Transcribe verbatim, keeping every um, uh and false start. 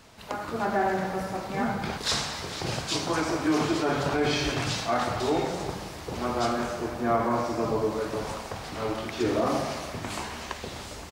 Aktu nadanego stopnia. Tu Państwo będzie odczytać treść aktu nadania stopnia awansu zawodowego nauczyciela.